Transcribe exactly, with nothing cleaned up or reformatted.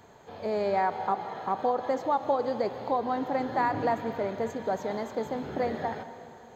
eh, aportes o apoyos de cómo enfrentar las diferentes situaciones que se enfrenta